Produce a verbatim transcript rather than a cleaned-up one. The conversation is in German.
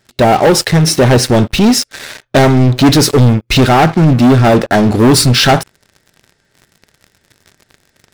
da auskennst, der heißt One Piece, ähm, geht es um Piraten, die halt einen großen Schatz